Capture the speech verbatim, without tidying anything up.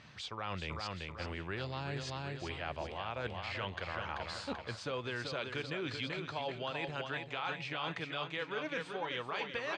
surroundings, surroundings and we realize, realize we have a lot of junk in our house. And so there's, so uh, there's good news. You can call one eight hundred got junk and they'll get rid of it for you, right, Ben?